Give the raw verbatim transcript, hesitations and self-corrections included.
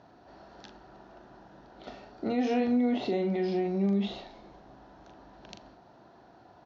Не женюсь, я не женюсь.